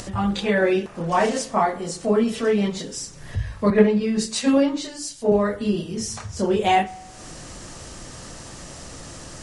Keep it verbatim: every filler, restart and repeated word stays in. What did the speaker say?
On Carrie, the widest part is forty-three inches. We're going to use two inches for ease, so we add